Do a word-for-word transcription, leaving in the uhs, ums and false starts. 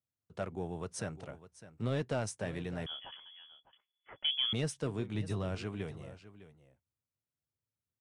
торгового центра, но это оставили на место выглядело оживленнее.